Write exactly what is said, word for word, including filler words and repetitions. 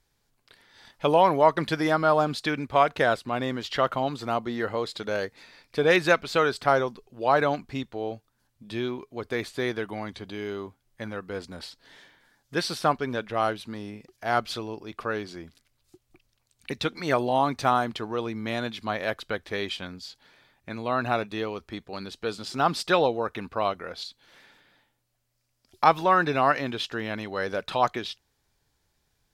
Hello and welcome to the M L M Student Podcast. My name is Chuck Holmes and I'll be your host today. Today's episode is titled, Why Don't People Do What They Say They're Going to Do in Their Business? This is something that drives me absolutely crazy. It took me a long time to really manage my expectations and learn how to deal with people in this business, and I'm still a work in progress. I've learned in our industry anyway that talk is